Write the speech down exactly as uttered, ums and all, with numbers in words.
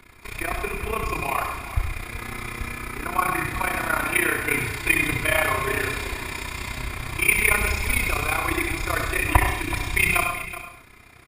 Get up to the Calypso mark. You don't want to be playing around here because things are bad over here. Easy on the speed though, that way you can start getting used to speeding up.